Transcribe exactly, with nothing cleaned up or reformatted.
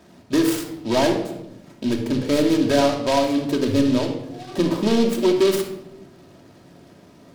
This rite, in the companion volume to the hymnal, concludes with this